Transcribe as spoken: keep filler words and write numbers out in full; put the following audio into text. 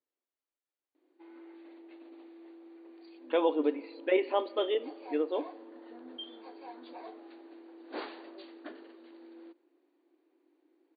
Können wir auch über die Space Hamster reden? Geht das so?